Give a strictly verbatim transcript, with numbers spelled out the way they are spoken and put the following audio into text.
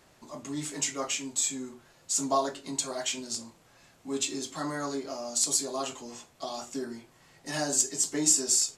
a brief introduction to symbolic interactionism, which is primarily a sociological uh, theory. It has its basis